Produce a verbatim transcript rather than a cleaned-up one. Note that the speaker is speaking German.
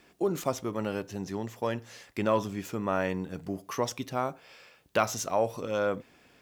unfassbar über eine Rezension freuen, genauso wie für mein äh, Buch Cross Guitar. Das ist auch äh,